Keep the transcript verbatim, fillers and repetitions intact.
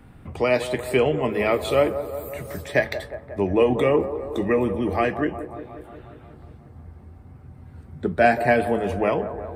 plastic film on the outside to protect the logo, Gorilla Glue Hybrid. The back has one as well.